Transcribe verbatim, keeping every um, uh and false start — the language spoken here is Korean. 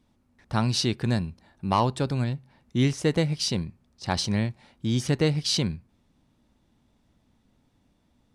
당시 그는 마오쩌둥을 일 세대 핵심, 자신을 이 세대 핵심,